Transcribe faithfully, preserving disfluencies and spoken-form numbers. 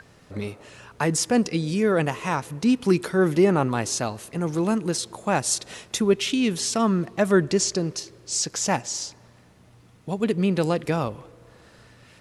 me. I'd spent a year and a half deeply curved in on myself in a relentless quest to achieve some ever-distant success. What would it mean to let go?